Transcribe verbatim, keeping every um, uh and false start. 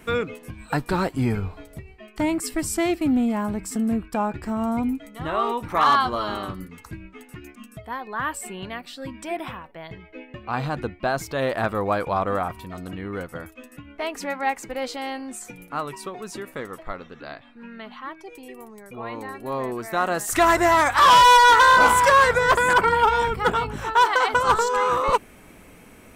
I got you. Thanks for saving me, Alex and Luke dot com. No problem. That last scene actually did happen. I had the best day ever whitewater rafting on the New River. Thanks, River Expeditions. Alex, what was your favorite part of the day? Mm, it had to be when we were going whoa, down the whoa, river. Whoa, was that a sky bear? Ah! Sky bear! Coming, coming. It's all straight.